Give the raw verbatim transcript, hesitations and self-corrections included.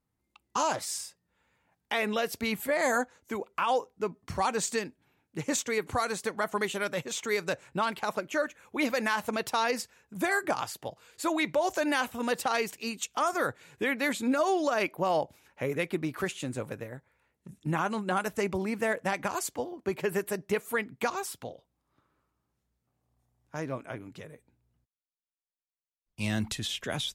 us. And let's be fair, throughout the Protestant, the history of Protestant Reformation, or the history of the non-Catholic Church, we have anathematized their gospel. So we both anathematized each other. There, there's no like, well, hey, they could be Christians over there. Not, not if they believe their, that gospel, because it's a different gospel. I don't, I don't get it. And to stress